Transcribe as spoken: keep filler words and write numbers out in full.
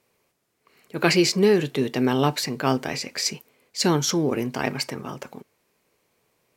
joka siis nöyrtyy tämän lapsen kaltaiseksi, se on suurin taivasten valtakunta.